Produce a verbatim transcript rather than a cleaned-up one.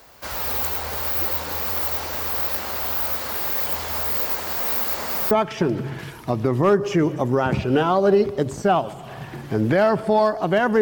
Of the virtue of rationality itself, and therefore of every